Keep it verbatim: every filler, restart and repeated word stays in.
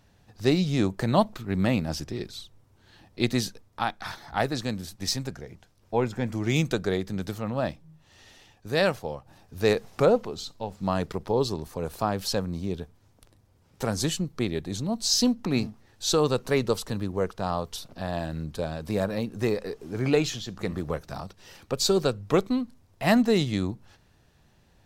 the E U cannot remain as it is. It is uh, either it's going to disintegrate or it's going to reintegrate in a different way. Therefore, the purpose of my proposal for a five, seven-year transition period is not simply mm. so that trade-offs can be worked out and uh, the, arra- the uh, relationship can be worked out, but so that Britain and the E U